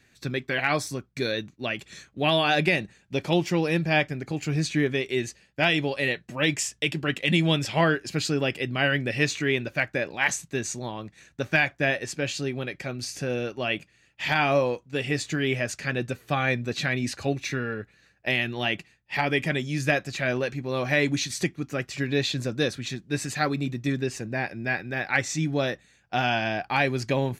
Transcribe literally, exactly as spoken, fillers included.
to make their house look good. Like, while, again, the cultural impact and the cultural history of it is valuable, and it breaks, it can break anyone's heart, especially, like, admiring the history and the fact that it lasted this long. The fact that, especially when it comes to, like, how the history has kind of defined the Chinese culture, and like how they kind of use that to try to let people know, hey, we should stick with like the traditions of this. We should, this is how we need to do this and that and that and that. I see what uh, I was going